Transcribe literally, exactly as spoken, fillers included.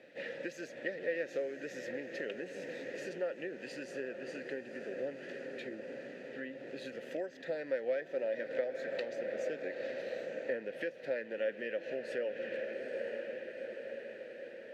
This is yeah yeah yeah. So this is me too. This is this is not new. This is uh, this is going to be the one, two, three. This is the fourth time my wife and I have bounced across the Pacific, and the fifth time that I've made a wholesale